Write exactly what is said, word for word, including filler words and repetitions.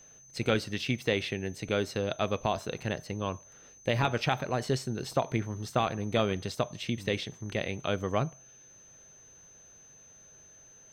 to go to the tube station and to go to other parts that are connecting on. They have a traffic light system that stop people from starting and going to stop the tube station from getting overrun.